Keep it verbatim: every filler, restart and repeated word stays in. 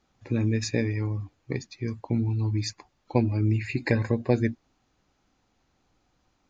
Resplandece de oro, vestido como un obispo, con magníficas ropas de púrpura.